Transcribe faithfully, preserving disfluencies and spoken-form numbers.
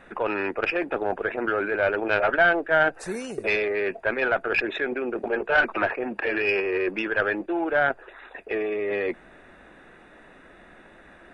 con proyectos como por ejemplo el de la Laguna de la Blanca, sí. eh, también la proyección de un documental con la gente de Vibra Aventura, eh,